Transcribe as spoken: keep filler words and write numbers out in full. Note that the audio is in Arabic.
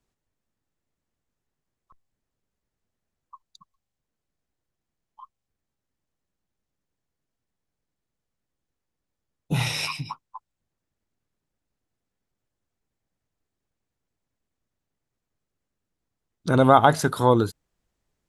انا بقى عكسك خالص.